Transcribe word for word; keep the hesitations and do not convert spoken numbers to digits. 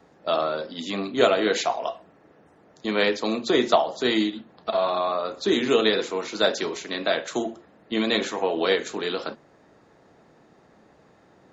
呃已经越来越少了，因为从最早最呃最热烈的时候是在九十年代初，因为那个时候我也处理了很